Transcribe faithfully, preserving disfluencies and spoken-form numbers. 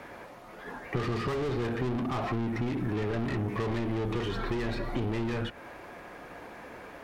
Los usuarios de Film Affinity le dan en promedio dos estrellas y media.